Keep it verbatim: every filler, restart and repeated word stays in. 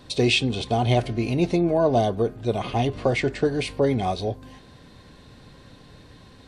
station does not have to be anything more elaborate than a high-pressure trigger spray nozzle